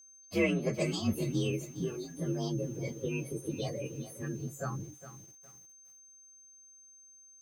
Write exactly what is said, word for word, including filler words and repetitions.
During the Bonanza years, he had some random appearances together in some of these songs.